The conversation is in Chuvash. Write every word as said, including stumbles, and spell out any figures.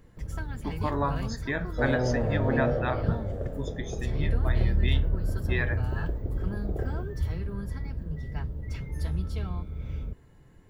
Тухӑрланмӑскер халясене вылянтарнӑ, ускӑчсене айӑпен терӗ.